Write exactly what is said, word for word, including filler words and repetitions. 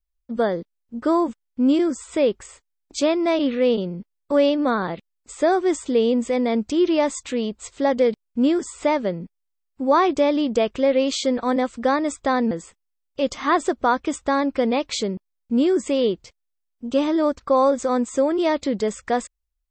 Gov. News six. Chennai rain. O M R. Service lanes and interior streets flooded. News seven. Why Delhi declaration on Afghanistan? It has a Pakistan connection. News eight. Gehlot calls on Sonia to discuss